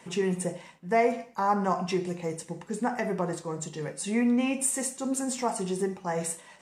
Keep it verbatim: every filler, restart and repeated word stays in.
opportunity. They are not duplicatable because not everybody's going to do it. So you need systems and strategies in place